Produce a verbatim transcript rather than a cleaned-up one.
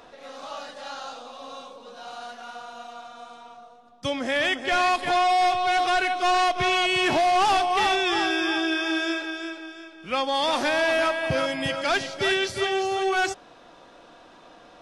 तुम्हें क्या खौफ घर का भी हो कि रवा है अपनी कश्ती